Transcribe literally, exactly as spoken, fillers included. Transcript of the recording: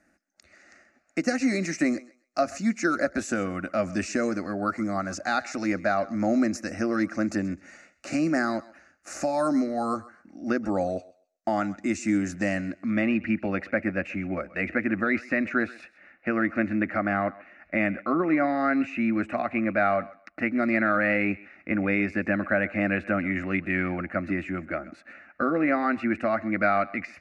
It's actually interesting. A future episode of the show that we're working on is actually about moments that Hillary Clinton came out far more liberal on issues than many people expected that she would. They expected a very centrist Hillary Clinton to come out, and early on she was talking about taking on the N R A in ways that Democratic candidates don't usually do when it comes to the issue of guns. Early on she was talking about